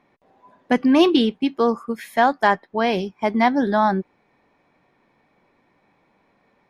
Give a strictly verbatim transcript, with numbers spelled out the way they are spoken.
But maybe people who felt that way had never learned.